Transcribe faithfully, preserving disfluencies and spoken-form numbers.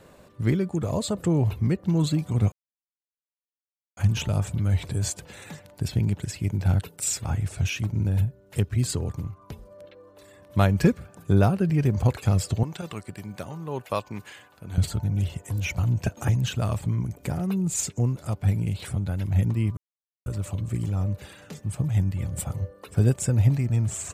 Wähle gut aus, ob du mit Musik oder einschlafen möchtest. Deswegen gibt es jeden Tag zwei verschiedene Episoden. Mein Tipp: Lade dir den Podcast runter, drücke den Download-Button, dann hörst du nämlich entspannt einschlafen, ganz unabhängig von deinem Handy, also vom W L A N und vom Handyempfang. Versetz dein Handy in den